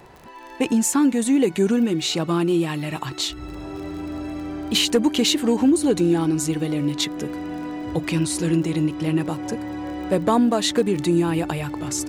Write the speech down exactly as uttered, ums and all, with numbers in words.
ve insan gözüyle görülmemiş yabani yerlere aç. İşte bu keşif ruhumuzla dünyanın zirvelerine çıktık. Okyanusların derinliklerine battık ve bambaşka bir dünyaya ayak bastık.